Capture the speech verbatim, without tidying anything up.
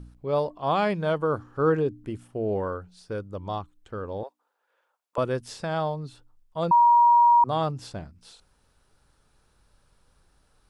"Well, I never heard it before," said the Mock Turtle, "but it sounds un- nonsense."